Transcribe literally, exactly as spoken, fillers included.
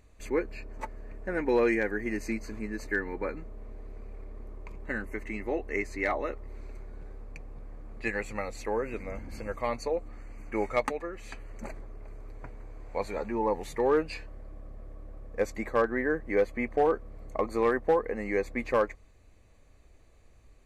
switch. And then below you have your heated seats and heated steering wheel button. one hundred fifteen volt A C outlet. Generous amount of storage in the center console. Dual cup holders. We've also got dual level storage. S D card reader, U S B port, auxiliary port, and a U S B charge.